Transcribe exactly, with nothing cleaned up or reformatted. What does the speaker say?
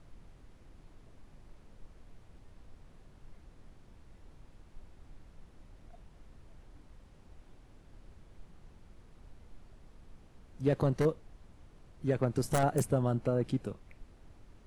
¿Y a cuánto, y a cuánto está esta manta de Quito?